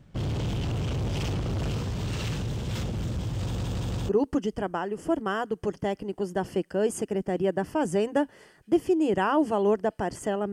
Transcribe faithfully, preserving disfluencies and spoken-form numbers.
Grupo de trabalho formado por técnicos da FECAM e Secretaria da Fazenda definirá o valor da parcela